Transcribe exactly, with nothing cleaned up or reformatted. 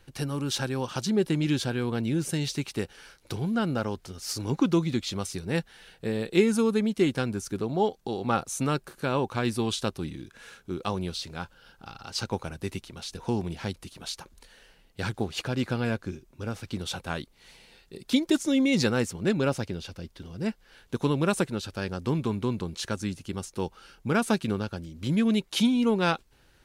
て乗る車両、初めて見る車両が入線してきてどんなんだろうってすごくドキドキしますよね。えー、映像で見ていたんですけども、まあ、スナックカーを改造したという青鬼吉が車庫から出てきましてホームに入ってきました。やはりこう光り輝く紫の車体、近鉄のイメージじゃないですもんね、紫の車体っていうのはね。でこの紫の車体がどんどんどんどん近づいてきますと、紫の中に微妙に金色が